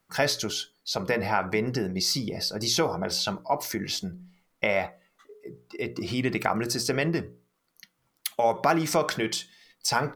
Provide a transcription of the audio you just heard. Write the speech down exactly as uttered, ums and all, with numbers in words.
Kristus som den her ventede Messias, og de så ham altså som opfyldelsen af hele det gamle testamente. Og bare lige for at knytte tanken